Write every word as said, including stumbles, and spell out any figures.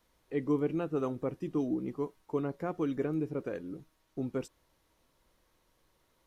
È governata da un partito unico con a capo il Grande Fratello, un personaggio